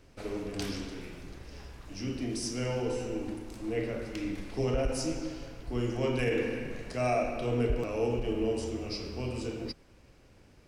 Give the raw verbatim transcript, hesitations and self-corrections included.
Međutim, sve ovo su nekakvi koraci koji vode ka tome, pa ovdje u Novskoj našoj poduzetništvu.